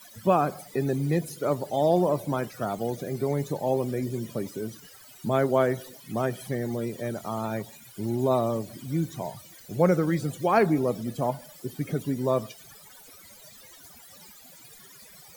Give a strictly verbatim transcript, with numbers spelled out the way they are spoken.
But in the midst of all of my travels and going to all amazing places, my wife, my family, and I love Utah. And one of the reasons why we love Utah is because we love